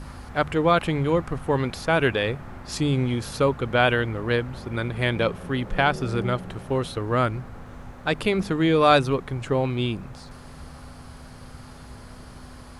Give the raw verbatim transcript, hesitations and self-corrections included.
After watching your performance Saturday, seeing you soak a batter in the ribs and then hand out free passes enough to force a run, I came to realize what control means.